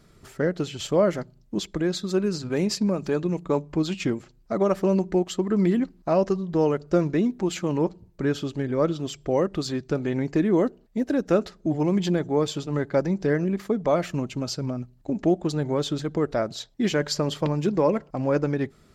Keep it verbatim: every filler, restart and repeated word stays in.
Ofertas de soja, os preços eles vêm se mantendo no campo positivo. Agora, falando um pouco sobre o milho, a alta do dólar também impulsionou preços melhores nos portos e também no interior. Entretanto, o volume de negócios no mercado interno ele foi baixo na última semana, com poucos negócios reportados. E já que estamos falando de dólar, a moeda americana